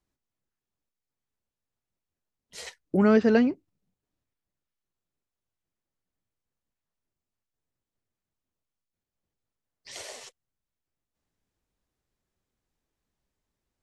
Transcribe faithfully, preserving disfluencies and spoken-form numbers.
¿Una vez al año?